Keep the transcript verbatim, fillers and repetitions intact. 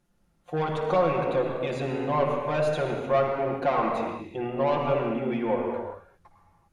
Fort Collington is in northwestern Franklin County, in northern New York.